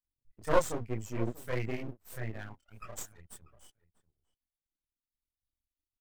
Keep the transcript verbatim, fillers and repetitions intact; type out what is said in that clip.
It also gives you fade in, fade out and crossfade tools.